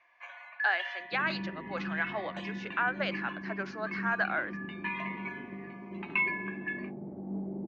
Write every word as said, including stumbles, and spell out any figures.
呃，很压抑整个过程，然后我们就去安慰他嘛，他就说他的儿子。